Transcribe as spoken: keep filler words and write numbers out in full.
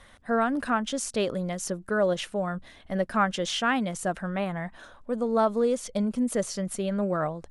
Her unconscious stateliness of girlish form and the conscious shyness of her manner were the loveliest inconsistency in the world.